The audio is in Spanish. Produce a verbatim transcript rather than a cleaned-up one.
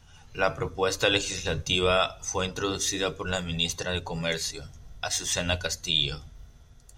La propuesta legislativa fue introducida por la ministra de Comercio, Azucena Castillo.